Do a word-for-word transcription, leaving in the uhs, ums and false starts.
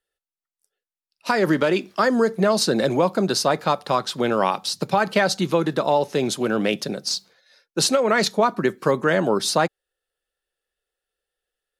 Hi, everybody. I'm Rick Nelson, and welcome to SciCoP Talks Winter Ops, the podcast devoted to all things winter maintenance. The Snow and Ice Cooperative Program, or SciCoP,